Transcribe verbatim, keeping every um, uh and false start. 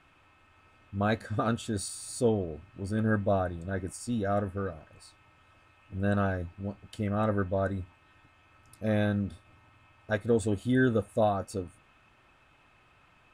My conscious soul was in her body, and I could see out of her eyes. And then I came out of her body, and I could also hear the thoughts of